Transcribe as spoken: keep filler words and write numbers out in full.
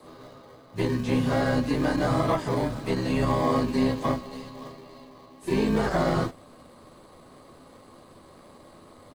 بالجهاد منار حب اليودق في مآب